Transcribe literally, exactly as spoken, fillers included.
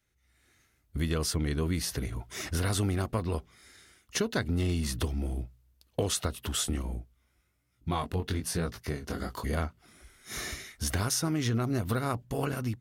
Videl som jej do výstrihu. Zrazu mi napadlo, čo tak neísť domov, ostať tu s ňou. Má po tridsiatke, tak ako ja. Zdá sa mi, že na mňa vrhá pohľady